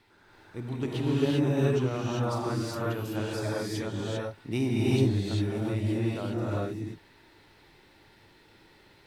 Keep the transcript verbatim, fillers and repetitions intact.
E burada kimilerin olacağı, hastane saracağız, neyin neyin, neyin neyin, neyin neyin,